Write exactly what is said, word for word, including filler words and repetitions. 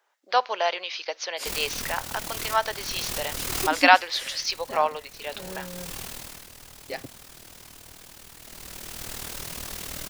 Dopo la riunificazione tedesca ha continuato ad esistere, malgrado il successivo crollo di tirature. Yeah.